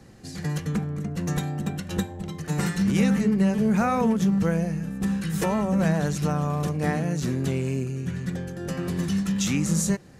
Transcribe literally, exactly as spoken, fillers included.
You can never hold your breath for as long as you need. Jesus